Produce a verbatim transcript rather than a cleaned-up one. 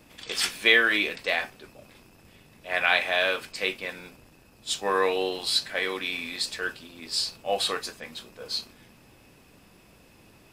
It's very adaptable. And I have taken squirrels, coyotes, turkeys, all sorts of things with this.